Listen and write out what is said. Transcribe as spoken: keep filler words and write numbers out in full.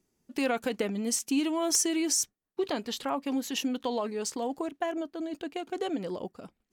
Tai yra akademinis tyrimas ir jis būtent ištraukia mus iš mitologijos lauko ir permeta į tokį akademinį lauką.